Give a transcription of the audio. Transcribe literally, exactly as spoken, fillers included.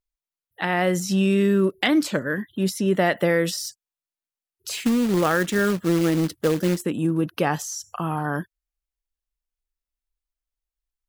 As you enter, you see that there's two larger ruined buildings that you would guess are